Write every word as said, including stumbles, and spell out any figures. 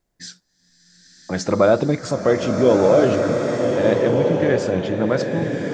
Mas trabalhar também com essa parte biológica é, é muito interessante, ainda mais com